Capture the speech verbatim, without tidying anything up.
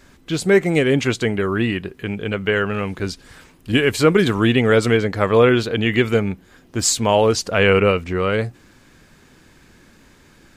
just making it interesting to read in, in a bare minimum. Because if somebody's reading resumes and cover letters and you give them the smallest iota of joy,